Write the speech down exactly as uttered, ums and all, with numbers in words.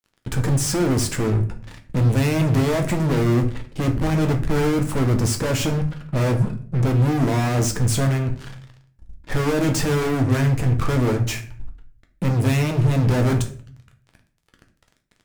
to conceal his truth. In vain, day after day, he appointed a period for the discussion of the new laws concerning hereditary rank and privilege. In vain he endeavored